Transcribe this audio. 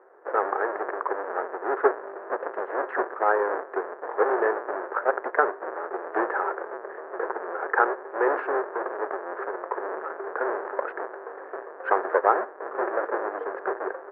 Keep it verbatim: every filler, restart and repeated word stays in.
Zum Einblick in kommunale Berufe und die YouTube-Reihe den prominenten Praktikanten Marvin Wildhage, der Kommunal kann, Menschen und ihre Berufe in kommunalen Unternehmen vorstellt. Schauen Sie vorbei und lassen Sie sich inspirieren.